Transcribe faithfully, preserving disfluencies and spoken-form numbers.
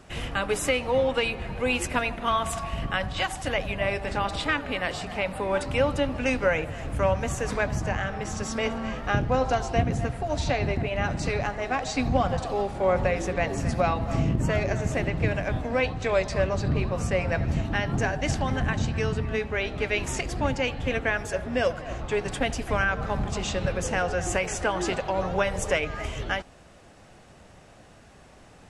And we're seeing all the breeds coming past, and just to let you know that our champion actually came forward, Gildan Blueberry from Missus Webster and Mister Smith, and well done to them. It's the fourth show they've been out to, and they've actually won at all four of those events as well. So as I say, they've given a great joy to a lot of people seeing them. And uh, this one, actually Gildan Blueberry, giving six point eight kilograms of milk during the twenty-four hour competition that was held, as I say, started on Wednesday. And